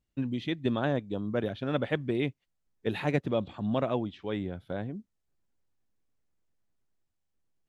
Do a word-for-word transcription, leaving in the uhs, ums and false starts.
بيشد معايا الجمبري عشان انا بحب ايه، الحاجه تبقى محمره قوي شويه، فاهم؟